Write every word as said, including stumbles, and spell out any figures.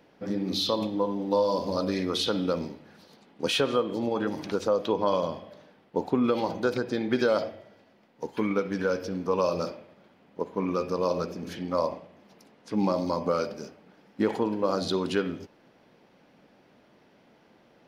صلى الله عليه وسلم وشر الأمور محدثاتها وكل محدثة بدعة وكل بدعة ضلالة وكل ضلالة في النار ثم أما بعد يقول الله عز وجل